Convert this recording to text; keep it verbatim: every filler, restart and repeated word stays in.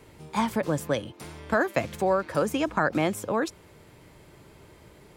effortlessly. Perfect for cozy apartments or